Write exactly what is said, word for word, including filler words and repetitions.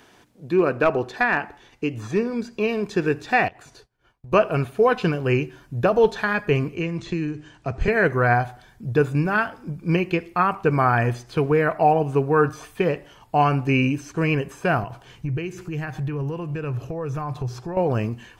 do a double tap, it zooms into the text. But unfortunately, double tapping into a paragraph does not make it optimized to where all of the words fit on the screen itself. You basically have to do a little bit of horizontal scrolling,